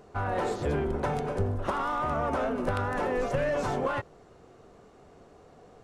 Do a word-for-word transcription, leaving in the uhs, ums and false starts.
To harmonize this way.